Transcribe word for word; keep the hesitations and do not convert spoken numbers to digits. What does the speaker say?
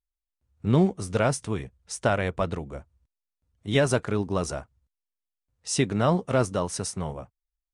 Ну, здравствуй, старая подруга. Я закрыл глаза. Сигнал раздался снова.